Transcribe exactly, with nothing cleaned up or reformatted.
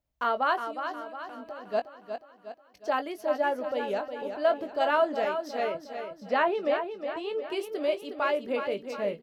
आवास योजना अंतर्गत चालीस हजार रुपैया उपलब्ध कराओल जाइत छै, जाहि मे तीन किस्त मे ई पाई भेटैत छै।